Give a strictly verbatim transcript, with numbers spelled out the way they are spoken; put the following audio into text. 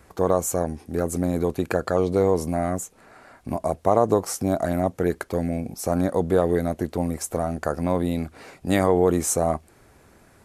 ktorá sa viac menej dotýka každého z nás. No a paradoxne aj napriek tomu sa neobjavuje na titulných stránkach novín, nehovorí sa